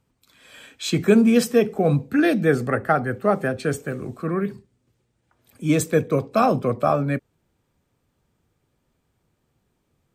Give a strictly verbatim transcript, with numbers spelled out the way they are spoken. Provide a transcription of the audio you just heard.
Și când este complet dezbrăcat de toate aceste lucruri, este total, total ne